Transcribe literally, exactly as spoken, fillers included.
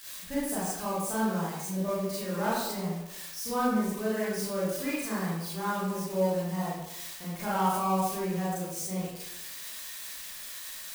Princess called Sunrise, and the Bogatyr rushed in, swung his glittering sword three times round his golden head, and cut off all three heads of the snake.